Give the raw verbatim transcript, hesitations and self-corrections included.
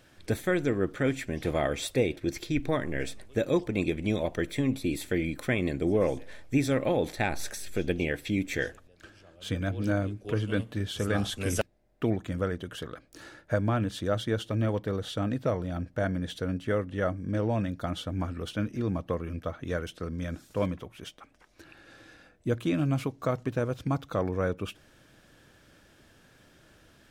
The further rapprochement of our state with key partners, the opening of new opportunities for Ukraine in the world, these are all tasks for the near future. Siinä presidentti Zelenski tulkin välityksellä. Hän mainitsi asiasta neuvotellessaan Italian pääministerin Giorgia Melonin kanssa mahdollisten ilmatorjuntajärjestelmien toimituksista. Ja Kiinan asukkaat pitävät matkailurajoitusta